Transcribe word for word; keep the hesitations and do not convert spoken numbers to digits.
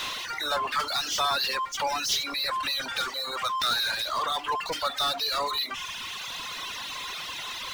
लगभग अंदाज है पवन सिंह ने अपने इंटरव्यू में बताया है। और आप लोग को बता दें और